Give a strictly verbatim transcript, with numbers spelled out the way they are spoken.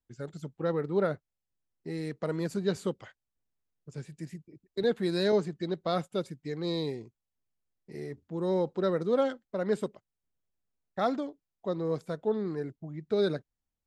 guisantes o pura verdura, eh, para mí eso ya es sopa. O sea, si, si, si tiene fideos, si tiene pasta, si tiene eh, puro, pura verdura, para mí es sopa. Caldo, cuando está con el juguito de la,